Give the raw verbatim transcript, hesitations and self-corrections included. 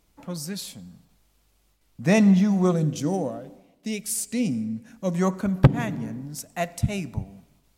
position. Then you will enjoy the esteem of your companions at table.